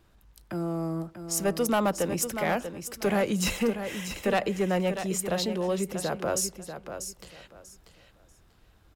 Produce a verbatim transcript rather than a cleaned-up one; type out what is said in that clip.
Uh, svetoznáma tenistka, ktorá ide, ktorá ide na nejaký strašne dôležitý zápas.